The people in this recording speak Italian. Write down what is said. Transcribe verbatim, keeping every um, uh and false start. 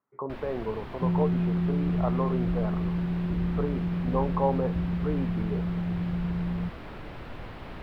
contengono solo codice free al loro interno, free non come FreeBSD.